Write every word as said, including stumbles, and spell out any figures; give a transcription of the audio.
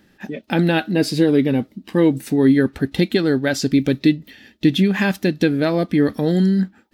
I'm not necessarily going to probe for your particular recipe, but did did you have to develop your own